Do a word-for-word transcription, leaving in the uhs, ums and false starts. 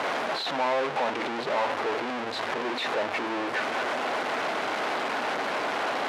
small quantities of proteins which contribute